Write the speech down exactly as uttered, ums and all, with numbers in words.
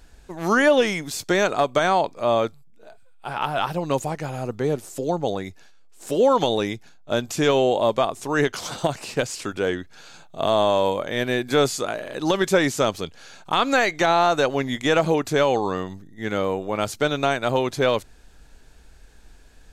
really spent about, uh, I, I don't know if I got out of bed formally, formally until about three o'clock yesterday. Uh, and it just, let me tell you something. I'm that guy that when you get a hotel room, you know, when I spend a night in a hotel, if